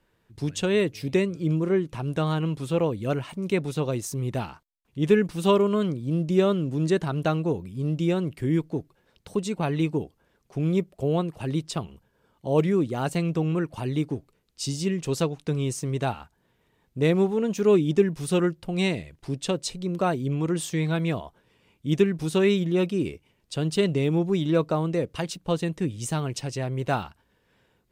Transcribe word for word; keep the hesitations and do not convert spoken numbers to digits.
부처의 주된 임무를 담당하는 부서로 열한 개 부서가 있습니다. 이들 부서로는 인디언 문제 담당국, 인디언 교육국, 토지관리국, 국립공원관리청, 어류야생동물관리국, 지질조사국 등이 있습니다. 내무부는 주로 이들 부서를 통해 부처 책임과 임무를 수행하며 이들 부서의 인력이 전체 내무부 인력 가운데 팔십 퍼센트 이상을 차지합니다.